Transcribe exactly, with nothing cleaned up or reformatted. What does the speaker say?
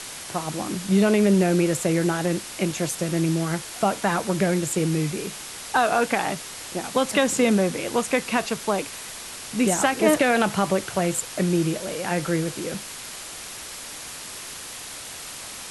problem. You don't even know me to say you're not in, interested anymore. Fuck that. We're going to see a movie. Oh, okay. Yeah. Let's go see a movie. Let's go catch a flick. The yeah, second... Let's go in a public place immediately. I agree with you.